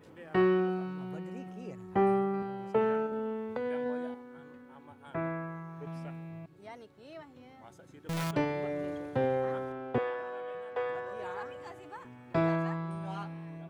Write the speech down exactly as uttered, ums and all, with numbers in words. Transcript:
Badriki ya. Yang banyak amaan rusak. Ya niki mah ya. Masa sih depan.